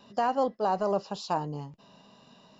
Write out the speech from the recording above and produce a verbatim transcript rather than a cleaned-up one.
del pla de la façana.